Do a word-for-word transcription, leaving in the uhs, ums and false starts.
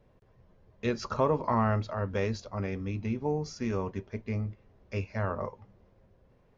Its coat of arms are based on a medieval seal depicting a harrow.